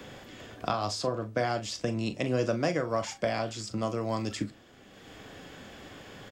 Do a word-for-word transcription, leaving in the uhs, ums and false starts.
uh, sort of badge thingy. Anyway, the Mega Rush badge is another one that you